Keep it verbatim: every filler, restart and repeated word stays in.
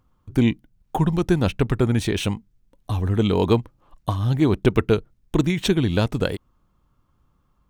ത്തിൽ കുടുംബത്തെ നഷ്ടപ്പെട്ടതിന് ശേഷം അവളുടെ ലോകം ആകെ ഒറ്റപ്പെട്ട് പ്രതീക്ഷകളില്ലാത്തതായി.